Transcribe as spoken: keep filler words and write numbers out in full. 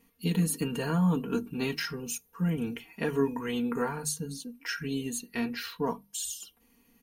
It is endowed with natural spring, evergreen grasses, trees and shrubs.